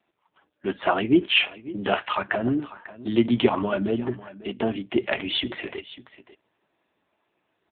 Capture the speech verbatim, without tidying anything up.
Le tsarevitch d'Astrakhan, Iedygar Mohammed, est invité à lui succéder.